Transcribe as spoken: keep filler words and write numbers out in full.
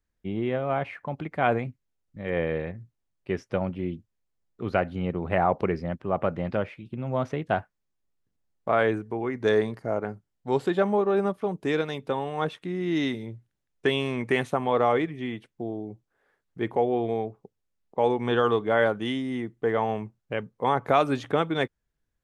E eu acho complicado, hein? É, questão de usar dinheiro real, por exemplo, lá pra dentro, eu acho que não vão aceitar. Faz boa ideia, hein, cara. Você já morou aí na fronteira, né? Então acho que tem, tem essa moral aí de, tipo, ver qual, o- qual o melhor lugar ali, pegar um, é, uma casa de câmbio, né?